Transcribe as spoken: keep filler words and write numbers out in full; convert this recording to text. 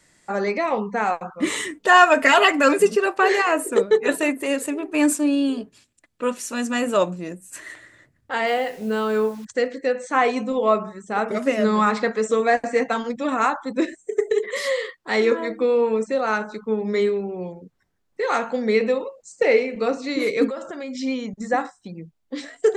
Tava legal, não tava? Tava, caraca, de onde você tira palhaço? Eu, sei- eu sempre penso em profissões mais óbvias. Ah, é? Não, eu sempre tento sair do óbvio, Eu sabe? tô Porque senão eu vendo. acho que a pessoa vai acertar muito rápido. Aí eu fico, sei lá, fico meio, sei lá, com medo, eu não sei. Eu gosto de, eu gosto também de desafio.